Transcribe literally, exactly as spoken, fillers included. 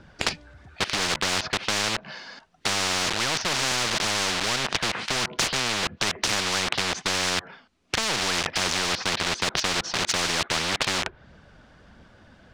if you're a Nebraska fan. Uh, we also have uh, one through fourteen Big Ten rankings there. Probably, as you're listening to this episode, it's, it's already up on YouTube.